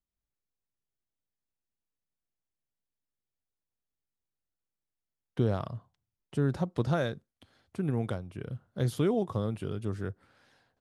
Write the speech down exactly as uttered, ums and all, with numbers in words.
对啊，就是他不太就那种感觉，哎，所以我可能觉得就是。